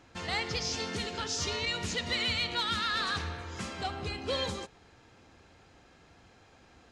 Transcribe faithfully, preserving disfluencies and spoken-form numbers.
Lecz jeśli tylko sił przybywa do biegu